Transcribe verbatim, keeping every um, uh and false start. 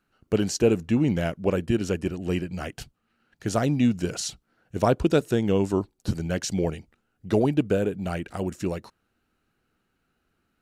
But instead of doing that, what I did is I did it late at night because I knew this. If I put that thing over to the next morning, going to bed at night, I would feel like